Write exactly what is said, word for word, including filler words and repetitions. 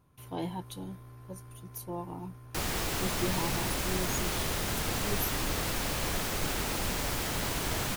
frei hatte. Also die Zora. Und die Haare mäßig.